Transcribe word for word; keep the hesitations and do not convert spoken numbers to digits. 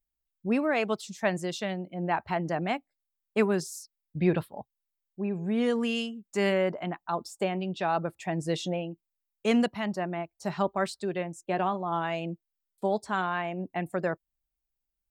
we were able to transition in that pandemic. It was beautiful. We really did an outstanding job of transitioning in the pandemic to help our students get online full time and for their